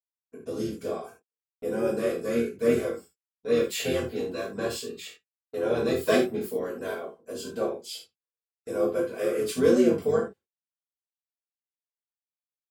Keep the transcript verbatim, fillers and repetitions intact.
and believe God. You know, and they, they, they have they have championed that message, you know, and they thank me for it now as adults, you know, but it's really important